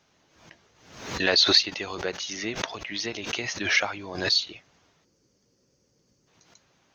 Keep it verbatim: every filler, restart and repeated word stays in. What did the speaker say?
La société rebaptisée produisait les caisses de chariots en acier.